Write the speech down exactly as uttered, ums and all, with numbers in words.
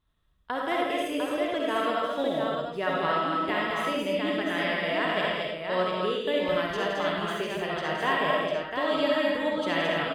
अगर इसे उपलावक फोम या वायु टैंक से नहीं बनाया गया है और एकल ढांचा पानी से भर जाता है, तो यह डूब जाएगा।